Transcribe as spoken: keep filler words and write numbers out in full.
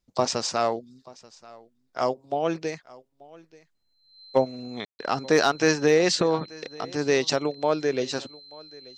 pasas a un, a un molde con, antes, antes de eso, antes de echarle un molde, le echas